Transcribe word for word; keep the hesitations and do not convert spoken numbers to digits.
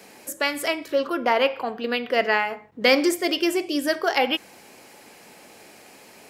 Suspense and thrill को direct complement कर रहा है। देन जिस तरीके से टीजर को एडिट